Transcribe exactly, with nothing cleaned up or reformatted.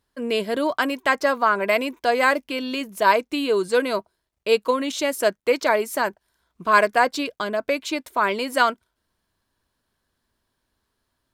नेहरू आनी ताच्या वांगड्यांनी तयार केल्ली जायती येवजण्यो एकुणीश्शें सत्तेचाळीसांत भारताची अनपेक्षीत फाळणी जावन